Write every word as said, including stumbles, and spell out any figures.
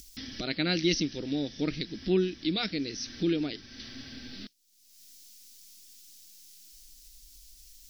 Para Canal diez informó Jorge Cupul, imágenes Julio May.